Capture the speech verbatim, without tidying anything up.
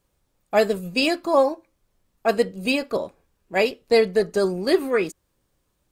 are the vehicle, are the vehicle, right? They're the deliveries